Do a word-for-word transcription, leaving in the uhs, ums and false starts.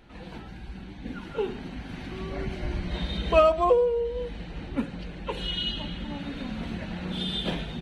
बाबू